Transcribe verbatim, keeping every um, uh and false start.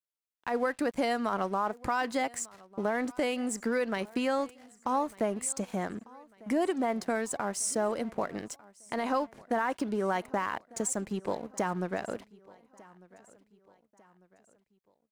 I worked with him on a lot of projects, learned things, grew in my field, all thanks to him. Good mentors are so important, and I hope that I can be like that to some people down the road.